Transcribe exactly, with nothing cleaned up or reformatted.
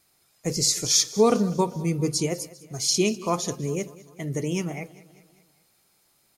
It is ferskuorrend boppe myn budzjet, mar sjen kostet neat en dreame ek.